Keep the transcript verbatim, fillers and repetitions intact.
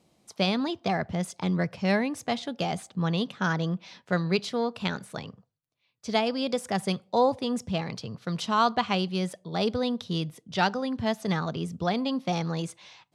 family therapist and recurring special guest Monique Harding from Ritual Counselling. Today we are discussing all things parenting, from child behaviours, labelling kids, juggling personalities, blending families,